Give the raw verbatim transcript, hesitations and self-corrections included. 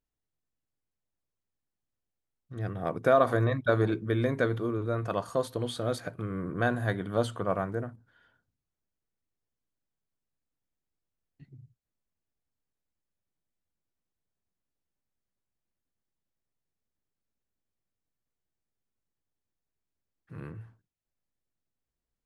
يا نهار، تعرف ان انت بال... باللي انت بتقوله ده انت لخصت نص مسح... منهج الفاسكولار عندنا. مم.